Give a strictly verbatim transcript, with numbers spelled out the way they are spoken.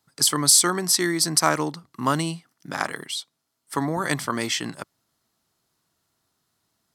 is from a sermon series entitled Money Matters. For more information